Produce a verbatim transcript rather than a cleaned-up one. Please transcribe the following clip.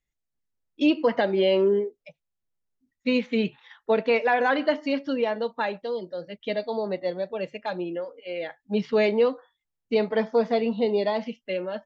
Y pues también, sí, sí, porque la verdad ahorita estoy estudiando Python, entonces quiero como meterme por ese camino. Eh, mi sueño siempre fue ser ingeniera de sistemas